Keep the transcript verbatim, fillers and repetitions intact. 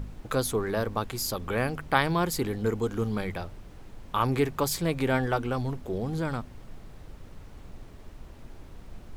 तुका सोडल्यार बाकी सगळ्यांक टायमार सिलिंडर बदलून मेळटा. आमगेर कसलें गिराण लागलां म्हूण कोण जाणा.